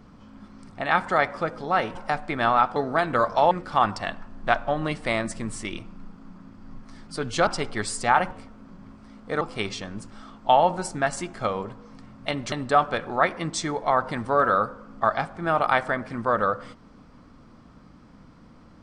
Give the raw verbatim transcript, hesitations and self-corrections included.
And after I click like, F B M L app will render all content that only fans can see. So just take your static applications, all of this messy code, and dump it right into our converter, our F B M L to iframe converter.